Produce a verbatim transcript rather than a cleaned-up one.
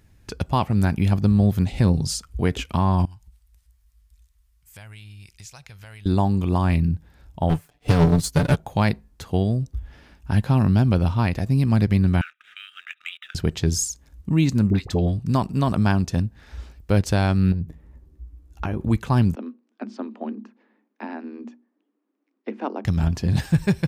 Apart from that, you have the Malvern Hills, which are very, it's like a very long line of hills that are quite tall. I can't remember the height. I think it might have been about four hundred meters, which is reasonably tall. Not not a mountain, but um, I, we climbed them at some point, and it felt like a mountain.